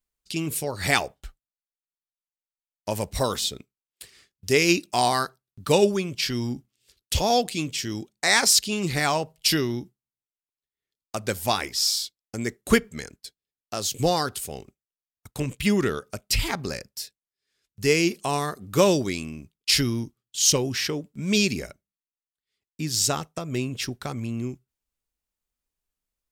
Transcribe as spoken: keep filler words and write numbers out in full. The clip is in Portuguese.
asking for help of a person. They are going to, talking to, asking help to a device, an equipment, a smartphone, a computer, a tablet. They are going to social media. Exatamente o caminho